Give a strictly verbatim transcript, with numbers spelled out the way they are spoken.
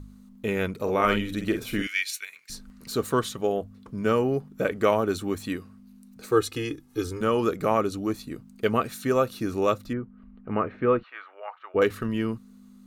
and allow you to get through these things. So first of all, know that God is with you. The first key is know that God is with you. It might feel like He's left you. It might feel like He has walked away from you.